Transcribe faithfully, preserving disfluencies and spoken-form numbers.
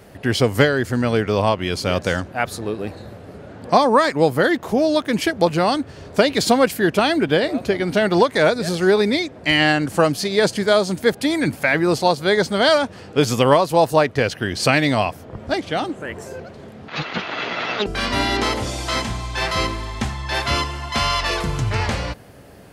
So very familiar to the hobbyists out there. Absolutely. All right. Well, very cool looking ship. Well, John, thank you so much for your time today, okay. taking the time to look at it. This yeah. is really neat. And from C E S two thousand fifteen in fabulous Las Vegas, Nevada, this is the Roswell Flight Test Crew signing off. Thanks, John. Thanks.